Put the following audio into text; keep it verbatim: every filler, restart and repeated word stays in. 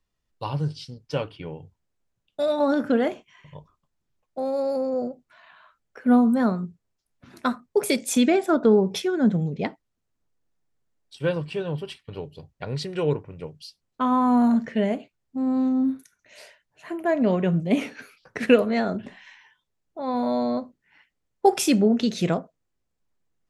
나는 진짜 귀여워. 어, 그래? 어, 어, 그러면, 아, 혹시 집에서도 키우는 동물이야? 집에서 키우는 건 솔직히 본 적 없어. 양심적으로 본 적 없어. 아, 그래? 음, 상당히 어렵네. 그러면, 어, 혹시 목이 길어?